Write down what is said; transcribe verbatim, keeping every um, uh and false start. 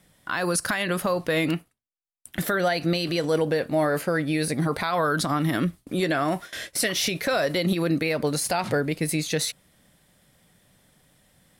I was kind of hoping for like maybe a little bit more of her using her powers on him, you know, since she could and he wouldn't be able to stop her because he's just